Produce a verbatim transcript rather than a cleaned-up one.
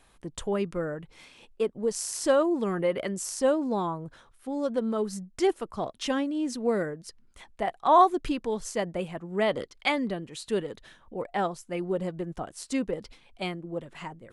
the toy bird. It was so learned and so long, full of the most difficult Chinese words, that all the people said they had read it and understood it, or else they would have been thought stupid and would have had their